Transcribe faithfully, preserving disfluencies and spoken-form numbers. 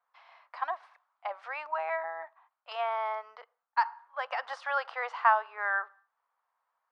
kind of everywhere, and I, like I'm just really curious how you're